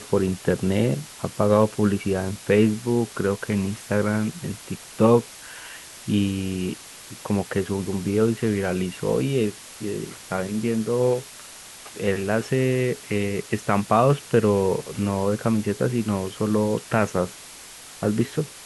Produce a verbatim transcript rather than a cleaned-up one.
por internet, ha pagado publicidad en Facebook, creo que en Instagram, en TikTok, y como que subió un video y se viralizó y, es- y está vendiendo. Él hace eh, estampados, pero no de camisetas, sino solo tazas. ¿Has visto?